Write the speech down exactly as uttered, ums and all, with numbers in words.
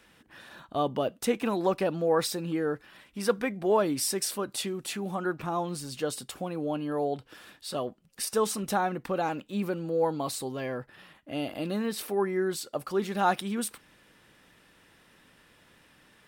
Uh, but taking a look at Morrison here, he's a big boy. He's six foot two, two hundred pounds, is just a twenty-one-year-old. So still some time to put on even more muscle there. And, and in his four years of collegiate hockey, he was